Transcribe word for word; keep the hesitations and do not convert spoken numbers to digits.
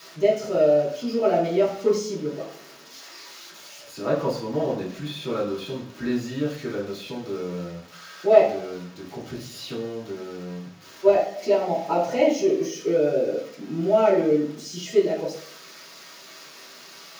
d'être euh, toujours la meilleure possible, quoi. C'est vrai qu'en ce moment, on est plus sur la notion de plaisir que la notion de, ouais. de, de compétition. De... Ouais, clairement. Après, je, je, euh, moi, le, si je fais de la course,